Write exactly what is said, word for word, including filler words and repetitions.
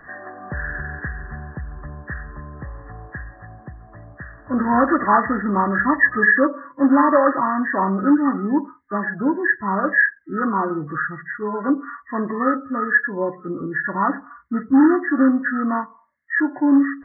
Und heute treffe ich meine Schatzkiste und lade euch ein zu einem Interview, das Doris Palsch, ehemalige Geschäftsführerin von Great Place to Work in Österreich, mit mir zu dem Thema Zukunft